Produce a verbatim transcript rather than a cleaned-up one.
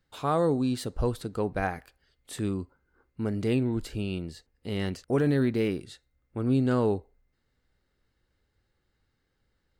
How are we supposed to go back to mundane routines and ordinary days when we know